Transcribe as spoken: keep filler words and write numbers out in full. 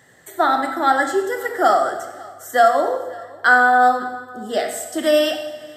Pharmacology difficult. So, um, yes, today